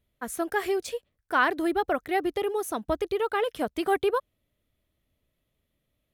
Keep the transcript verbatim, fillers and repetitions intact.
ଆଶଙ୍କା ହେଉଛି, କାର୍ ଧୋଇବା ପ୍ରକ୍ରିୟା ଭିତରେ ମୋ ସମ୍ପତ୍ତିଟିର କାଳେ କ୍ଷତି ଘଟିବ।